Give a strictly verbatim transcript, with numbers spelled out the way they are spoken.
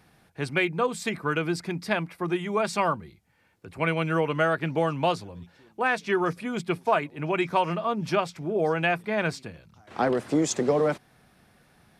has made no secret of his contempt for the U S Army. The twenty-one-year-old American-born Muslim last year refused to fight in what he called an unjust war in Afghanistan. I refuse to go to Afghanistan.